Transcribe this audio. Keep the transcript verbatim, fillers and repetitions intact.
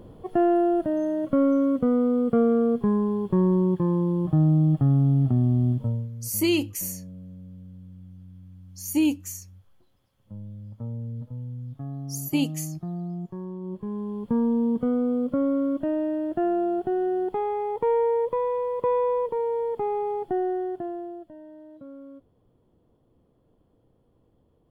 Six, six, six.